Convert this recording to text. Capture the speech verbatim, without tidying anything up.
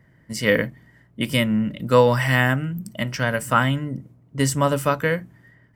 here. You can go ham and try to find this motherfucker.